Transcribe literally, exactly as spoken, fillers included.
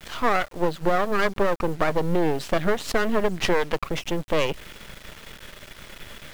heart was well nigh broken by the news that her son had abjured the Christian faith.